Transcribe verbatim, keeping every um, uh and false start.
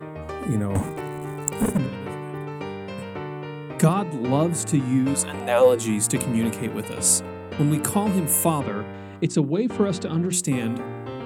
you know. God loves to use analogies to communicate with us. When we call him Father, it's a way for us to understand